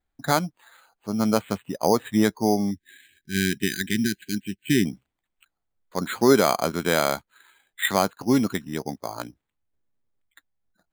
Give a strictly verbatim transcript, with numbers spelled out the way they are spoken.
kann, sondern dass das die Auswirkung äh, der Agenda zwanzig zehn von Schröder, also der schwarz-grünen Regierung, waren.